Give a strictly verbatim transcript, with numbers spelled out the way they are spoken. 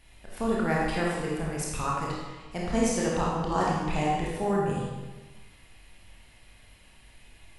a photograph carefully from his pocket, and placed it upon the blotting pad before me.